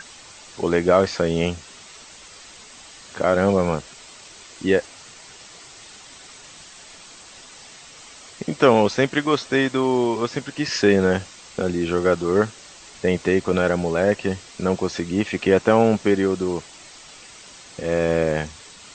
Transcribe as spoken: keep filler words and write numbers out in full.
Pô, legal isso aí, hein? Caramba, mano. E é... Então, eu sempre gostei do. Eu sempre quis ser, né? Ali, jogador. Tentei quando eu era moleque, não consegui. Fiquei até um período